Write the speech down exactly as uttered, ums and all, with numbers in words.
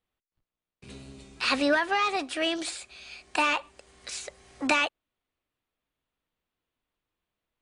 Have you ever had a dream that that